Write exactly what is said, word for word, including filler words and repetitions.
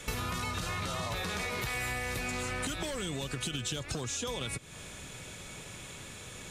Good morning. Welcome to the Jeff Poor Show. And if